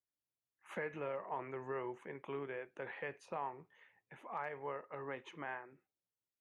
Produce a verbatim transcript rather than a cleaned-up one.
"Fiddler on the Roof" included the hit song "If I Were a Rich Man".